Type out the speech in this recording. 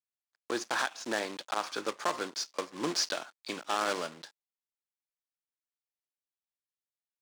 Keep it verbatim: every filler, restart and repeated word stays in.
was perhaps named after the province of Munster in Ireland.